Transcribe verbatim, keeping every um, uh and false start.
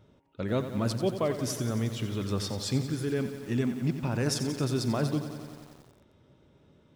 Tá ligado? Mas boa parte desse treinamento de visualização simples, ele, é, ele é, me parece muitas vezes mais do